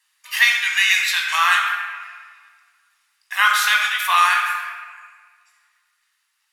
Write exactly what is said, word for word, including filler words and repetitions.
came to me and said, Mike, and I'm seventy-five,